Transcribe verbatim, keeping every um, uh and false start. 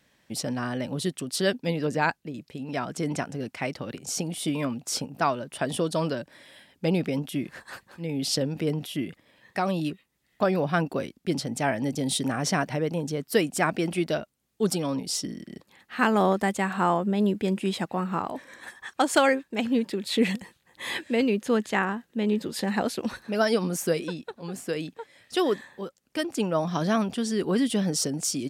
女生拉拉链，我是主持人美女作家李屏瑶。今天讲这个开头有点心虚，因为我们请到了传说中的美女编剧女神编剧，刚以关于我和鬼变成家人那件事拿下台北电影节最佳编剧的吴瑾蓉女士。 Hello 大家好，美女编剧小光好。哦、oh, sorry 美女主持人美女作家美女主持人还有什么？没关系，我们随意我们随意。就我我跟瑾蓉好像就是我一直觉得很神奇，